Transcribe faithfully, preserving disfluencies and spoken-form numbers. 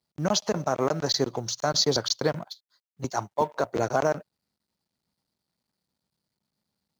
No estem parlant de circumstàncies extremes, ni tampoc que aplegaren